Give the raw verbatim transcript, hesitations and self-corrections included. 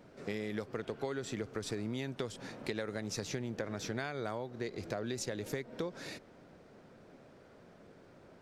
Eh, los protocolos y los procedimientos que la Organización Internacional, la O C D E, establece al efecto.